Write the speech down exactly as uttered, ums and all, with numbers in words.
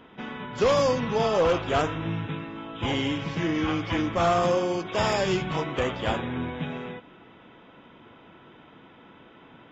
中國人，熱血叫爆抵抗敵人。